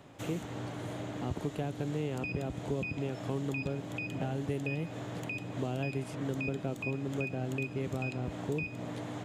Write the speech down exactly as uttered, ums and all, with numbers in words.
Okay, आपको क्या करना है, यहाँ पे आपको अपने अकाउंट नंबर डाल देना है। बारह डिजिट नंबर का अकाउंट नंबर डालने के बाद आपको